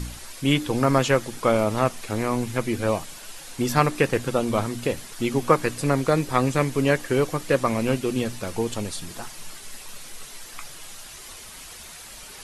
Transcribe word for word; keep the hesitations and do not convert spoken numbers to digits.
미 동남아시아 국가연합 경영협의회와 미 산업계 대표단과 함께 미국과 베트남 간 방산 분야 교역 확대 방안을 논의했다고 전했습니다.